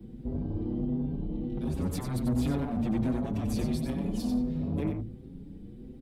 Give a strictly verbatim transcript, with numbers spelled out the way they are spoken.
La stazione spaziale attività di notizie di Stealth